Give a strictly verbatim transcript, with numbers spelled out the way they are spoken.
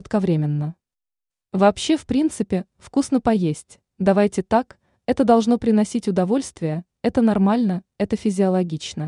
кратковременно. Вообще, в принципе, вкусно поесть. Давайте так, это должно приносить удовольствие, это нормально, это физиологично.